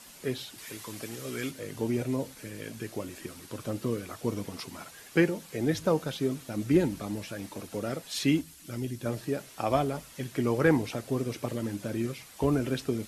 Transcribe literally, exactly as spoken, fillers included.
es el contenido del eh, gobierno eh, de coalición y, por tanto, el acuerdo con Sumar. Pero en esta ocasión también vamos a incorporar si la militancia avala el que logremos acuerdos parlamentarios con el resto de